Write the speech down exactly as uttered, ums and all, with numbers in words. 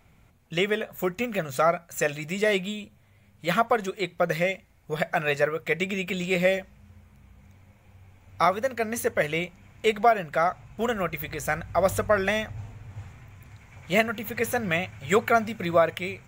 Level चौदह के अनुसार सैलरी दी जाएगी। यहाँ पर जो एक पद है वह अनरिजर्व कैटेगरी के लिए है। आवेदन करने से पहले एक बार इनका पूर्ण नोटिफिकेशन अवश्य पढ़ लें। यह नोटिफिकेशन में योग क्रांति परिवार के